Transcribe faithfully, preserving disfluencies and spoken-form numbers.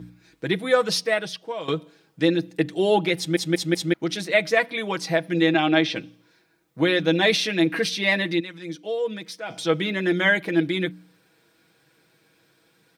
But if we are the status quo, then it, it all gets mixed, mixed, mixed, mixed, which is exactly what's happened in our nation, where the nation and Christianity and everything's all mixed up. So being an American and being a